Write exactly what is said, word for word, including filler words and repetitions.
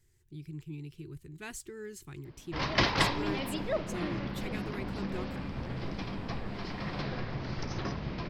You can communicate with investors, find your team of experts. So check out the right club dot com.